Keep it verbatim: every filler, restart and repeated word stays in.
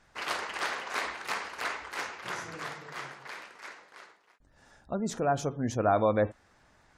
Az iskolások műsorával vett